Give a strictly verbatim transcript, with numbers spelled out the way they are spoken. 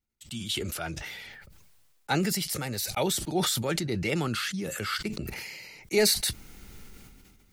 die ich empfand. Angesichts meines Ausbruchs wollte der Dämon schier ersticken. Erst